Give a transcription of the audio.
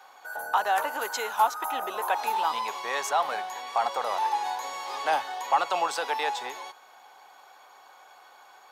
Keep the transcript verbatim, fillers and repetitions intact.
அதை அடகு வச்சு ஹாஸ்பிட்டல் பில்ல கட்டிடலாம். நீங்க பேசாம இருங்க, பணத்தோட வரேன். பணத்தை முழுசா கட்டியாச்சு.